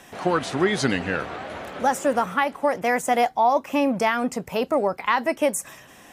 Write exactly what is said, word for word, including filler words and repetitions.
Court's reasoning here. Lester, the high court there said it all came down to paperwork. Advocates